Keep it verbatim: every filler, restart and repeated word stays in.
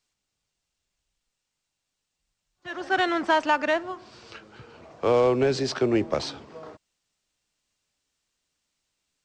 Cerut să renunțați la grevă? Uh, ne-a zis că nu-i pasă.